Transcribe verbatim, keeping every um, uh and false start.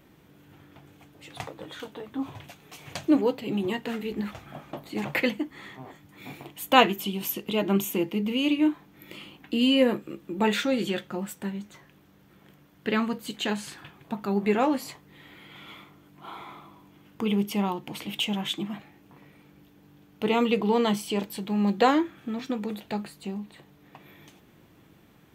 Сейчас подальше отойду. Ну вот, и меня там видно в зеркале. Ставить ее рядом с этой дверью. И большое зеркало ставить. Прям вот сейчас, пока убиралась, пыль вытирала после вчерашнего. Прям легло на сердце. Думаю, да, нужно будет так сделать.